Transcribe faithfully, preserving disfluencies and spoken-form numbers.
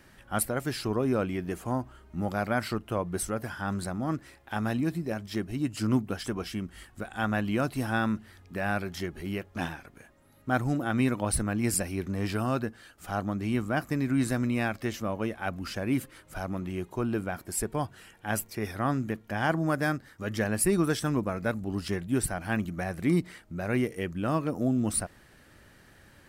از طرف شورای عالی دفاع مقرر شد تا به صورت همزمان عملیاتی در جبهه جنوب داشته باشیم و عملیاتی هم در جبهه غرب. مرحوم امیر قاسم علی ظهیرنژاد فرماندهی وقت نیروی زمینی ارتش و آقای ابوشریف فرمانده کل وقت سپاه از تهران به غرب اومدن و جلسه گذاشتن با برادر بروجردی و سرهنگ بدری برای ابلاغ اون مص...